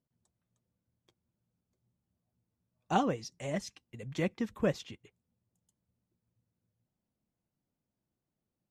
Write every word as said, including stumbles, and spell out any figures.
Always ask an objective question.